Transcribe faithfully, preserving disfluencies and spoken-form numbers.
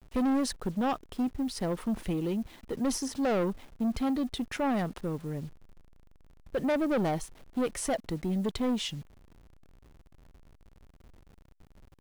Phineas could not keep himself from feeling that Missus Lowe intended to triumph over him, but nevertheless he accepted the invitation.